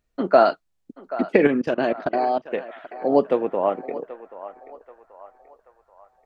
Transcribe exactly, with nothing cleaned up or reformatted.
なんか、見てるんじゃないかなって思ったことはあるけど。